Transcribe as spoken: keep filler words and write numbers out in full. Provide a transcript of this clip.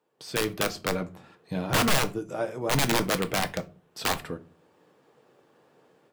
saved us, but um, yeah, I don't know. I, well, I need to get better backup software.